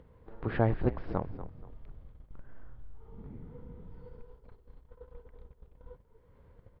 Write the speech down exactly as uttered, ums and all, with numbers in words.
puxar reflexão.